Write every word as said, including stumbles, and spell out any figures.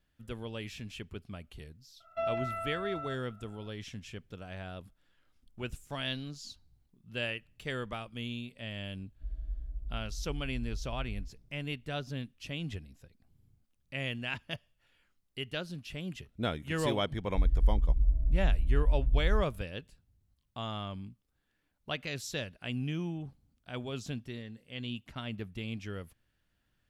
the relationship with my kids. I was very aware of the relationship that I have with friends that care about me and uh, so many in this audience, and it doesn't change anything. And that, it doesn't change it. No, you can you're see a- why people don't make the phone call. Yeah, you're aware of it. Um, like I said, I knew I wasn't in any kind of danger of